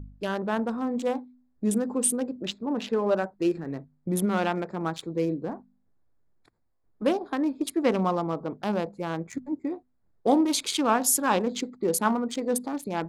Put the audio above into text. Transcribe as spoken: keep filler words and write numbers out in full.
Yani ben daha önce yüzme kursuna gitmiştim ama şey olarak değil hani yüzme öğrenmek amaçlı değildi. Ve hani hiçbir verim alamadım. Evet yani çünkü on beş kişi var sırayla çık diyor. Sen bana bir şey göstersin yani